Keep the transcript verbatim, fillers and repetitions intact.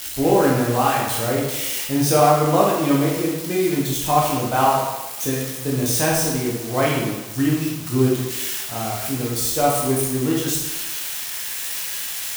exploring their lives, right? And so I would love it, you know, maybe, maybe even just talking about the, the necessity of writing really good, uh, you know, stuff with religious